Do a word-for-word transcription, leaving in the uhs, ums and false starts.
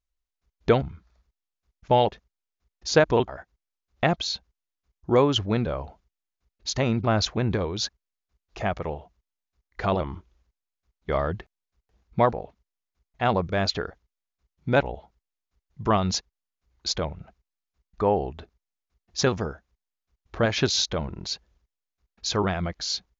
dome, vault, sepulchre, apse, rose window, stained glass windows, capital, column, yard, marble, alabaster, metal, bronze, stone, gold, silver, precious stones, ceramics,